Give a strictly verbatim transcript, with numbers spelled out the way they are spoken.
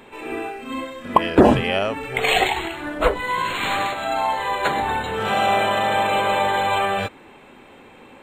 Is the output?